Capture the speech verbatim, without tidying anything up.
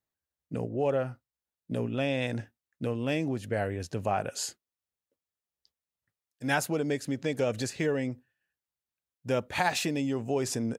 no water, no land, no language barriers divide us. And that's what it makes me think of, just hearing the passion in your voice and